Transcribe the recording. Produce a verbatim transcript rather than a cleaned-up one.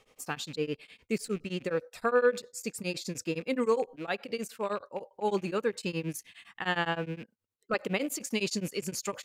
International Day. This will be their third Six Nations game in a row, like it is for all the other teams. Um, like the men's Six Nations isn't structured